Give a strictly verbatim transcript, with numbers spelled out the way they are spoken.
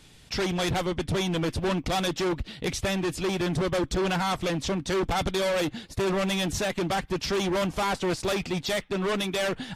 Three might have it between them. It's one. Clonadug extend its lead into about two and a half lengths from two. Papadiore still running in second. Back to three. Run faster. Is slightly checked and running there